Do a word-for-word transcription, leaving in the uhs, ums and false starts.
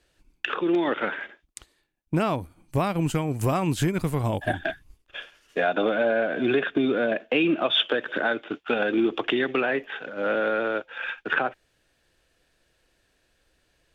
Goedemorgen. Nou, waarom zo'n waanzinnige verhoging? Ja, er, uh, u ligt nu uh, één aspect uit het uh, nieuwe parkeerbeleid. Uh, het gaat